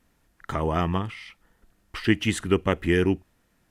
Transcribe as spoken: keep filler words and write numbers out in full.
kałamarz, przycisk do papieru,